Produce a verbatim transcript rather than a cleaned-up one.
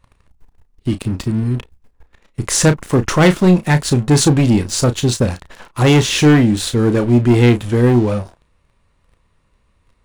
he continued, except for trifling acts of disobedience such as that. I assure you, sir, that we behaved very well.